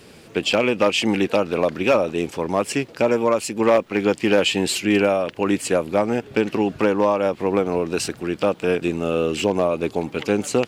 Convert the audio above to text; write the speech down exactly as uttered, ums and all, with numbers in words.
speciale, dar și militari de la Brigada de Informații, care vor asigura pregătirea și instruirea poliției afgane pentru preluarea problemelor de securitate din zona de competență.